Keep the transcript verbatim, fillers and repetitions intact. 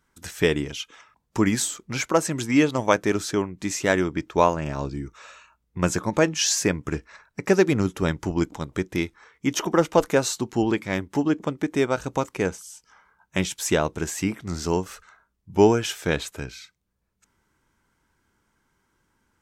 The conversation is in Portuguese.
de férias. Por isso, nos próximos dias não vai ter o seu noticiário habitual em áudio. Mas acompanhe-nos sempre, a cada minuto em público ponto pt e descubra os podcasts do Público em público ponto pt barra podcast. Em especial para si que nos ouve, boas festas!